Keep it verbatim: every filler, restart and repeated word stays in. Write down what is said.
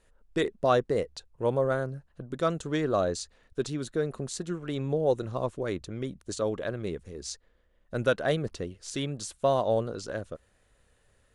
Bit by bit, Romoran had begun to realize that he was going considerably more than halfway to meet this old enemy of his, and that Amity seemed as far on as ever.